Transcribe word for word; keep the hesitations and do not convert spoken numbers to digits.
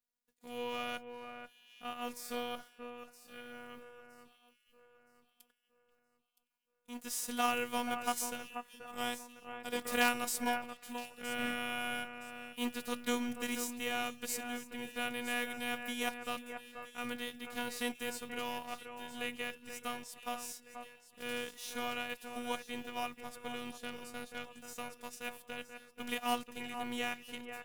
Alltså, inte slarva med passen. Nej, eller träna smart. Uh, inte ta dumdristiga beslut i min träning när jag vet att ja, men det, det kanske inte är så bra att lägga ett distanspass. Uh, köra ett hårt intervallpass på lunchen och sen köra ett distanspass efter. Då blir allting lite mjäkigt.